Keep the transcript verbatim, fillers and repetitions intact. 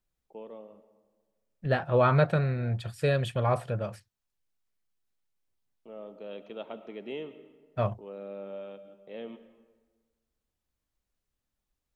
كورة. لا هو عامة شخصية مش من العصر ده اصلا. آه، ك- كده حد قديم. اه. و يا إما